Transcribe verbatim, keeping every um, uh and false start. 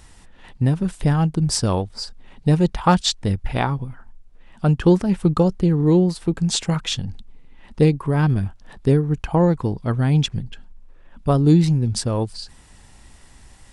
never found themselves, never touched their power, until they forgot their rules for construction, their grammar, their rhetorical arrangement, by losing themselves